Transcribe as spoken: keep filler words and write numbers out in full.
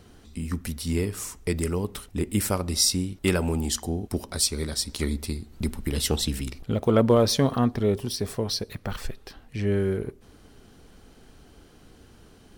U P D F et de l'autre les F R D C et la MONUSCO pour assurer la sécurité des populations civiles. La collaboration entre toutes ces forces est parfaite. Je